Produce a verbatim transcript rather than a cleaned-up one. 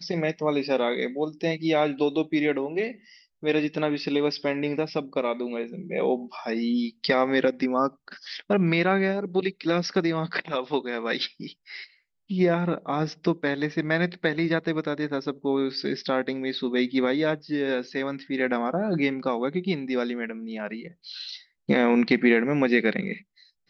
से मैथ वाले सर आ गए, बोलते हैं कि आज दो दो पीरियड होंगे, मेरा जितना भी सिलेबस पेंडिंग था सब करा दूंगा इसमें। ओ भाई क्या मेरा दिमाग, और मेरा क्या यार, पूरी क्लास का दिमाग खराब हो गया भाई। यार आज तो पहले से, मैंने तो पहले ही जाते बता दिया था सबको स्टार्टिंग में सुबह ही कि भाई आज सेवन्थ पीरियड हमारा गेम का होगा, क्योंकि हिंदी वाली मैडम नहीं आ रही है, अ, उनके पीरियड में मजे करेंगे।